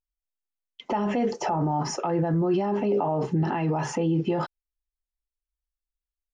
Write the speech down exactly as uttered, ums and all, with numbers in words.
Dafydd Tomos oedd y mwyaf ei ofn a'i waseidiwch